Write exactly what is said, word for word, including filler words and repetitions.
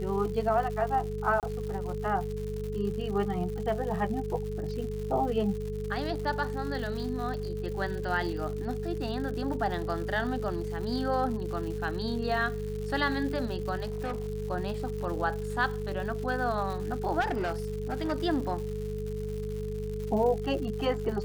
yo llegaba a la casa ah, súper agotada. Y sí, bueno, ahí empecé a relajarme un poco, pero sí, todo bien. A mí me está pasando lo mismo y te cuento algo. No estoy teniendo tiempo para encontrarme con mis amigos ni con mi familia. Solamente me conecto con ellos por WhatsApp, pero no puedo, no puedo verlos. No tengo tiempo. Ok, ¿y qué es que los